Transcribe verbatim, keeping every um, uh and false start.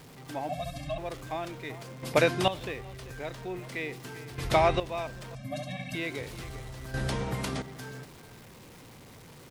मोहम्मद मुनव्वर खान के प्रयत्नों से घरकुल के कारोबार किए गए।